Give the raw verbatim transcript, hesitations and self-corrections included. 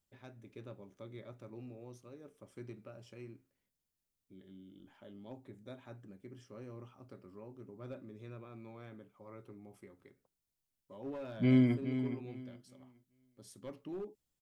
حد كده بلطجي قتل أمه وهو صغير، ففضل بقى شايل ال- الموقف ده لحد ما كبر شوية وراح قتل الراجل، وبدأ من هنا بقى إن هو يعمل حوارات المافيا وكده. فهو امم الفيلم كله ممتع بصراحة. بس بارت اتنين